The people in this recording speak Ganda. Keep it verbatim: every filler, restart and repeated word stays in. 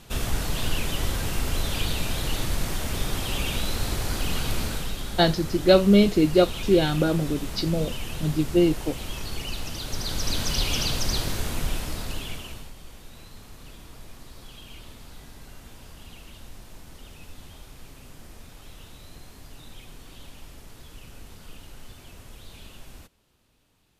nti gavumenti ejja kutuyamba mu buli kimu mugiveeko.